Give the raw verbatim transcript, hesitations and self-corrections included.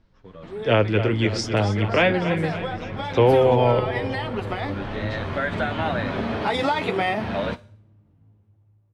а для других ста неправильными, то